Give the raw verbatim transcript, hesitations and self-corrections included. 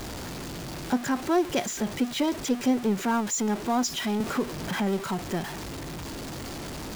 A couple gets a picture taken in front of Singapore's Chinook helicopter.